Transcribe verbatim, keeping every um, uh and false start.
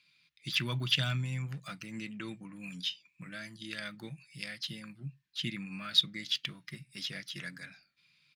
Ekiwagu ky'amenvu agengedde obulungi mu langi yaago eya kyenvu kiri mu maaso g'ekitooke ekya kiragala.